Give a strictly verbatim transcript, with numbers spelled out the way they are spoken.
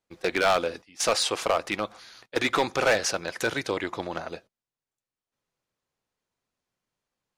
integrale di Sassofratino è ricompresa nel territorio comunale.